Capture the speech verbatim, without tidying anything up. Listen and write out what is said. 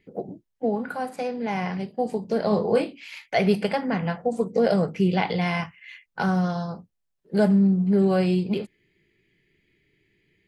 cũng muốn coi xem là cái khu vực tôi ở ấy, tại vì cái căn bản là khu vực tôi ở thì lại là ờ, gần người địa